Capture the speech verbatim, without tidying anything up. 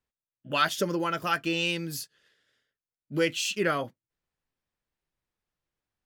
watched some of the one o'clock games, which, you know,